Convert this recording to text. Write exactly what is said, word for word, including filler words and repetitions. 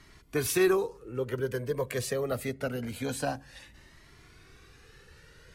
Tercero, lo que pretendemos que sea una fiesta religiosa